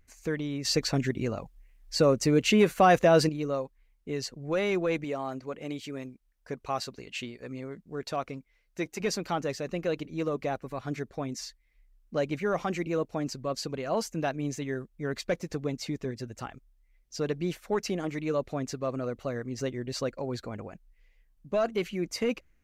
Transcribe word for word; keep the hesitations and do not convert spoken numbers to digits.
thirty-six hundred elo. So to achieve five thousand elo is way, way beyond what any human could possibly achieve. I mean, we're, we're talking, to, to give some context, I think like an elo gap of one hundred points, like if you're one hundred elo points above somebody else, then that means that you're you're expected to win two-thirds of the time. So to be fourteen hundred elo points above another player means that you're just like always going to win. But if you take